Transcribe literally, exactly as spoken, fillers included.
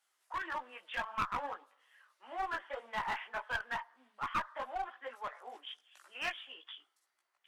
كلهم يتجمعون، مو مثلنا احنا صرنا حتى مو مثل الوحوش. ليش هيك؟